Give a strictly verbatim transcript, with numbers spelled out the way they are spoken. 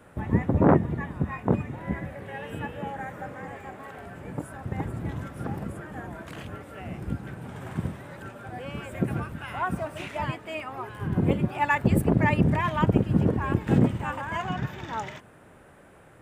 Ela disse que para ir para lá tem que ir de carro, para ir de carro até lá no final.